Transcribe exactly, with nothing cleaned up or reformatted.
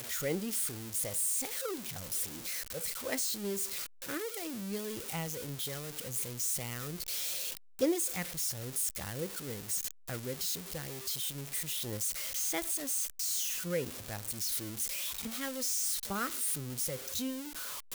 trendy foods that sound healthy, but the question is, are they really as angelic as they sound? In this episode, Skylar Griggs, a registered dietitian nutritionist, sets us straight about these foods and how to spot foods that do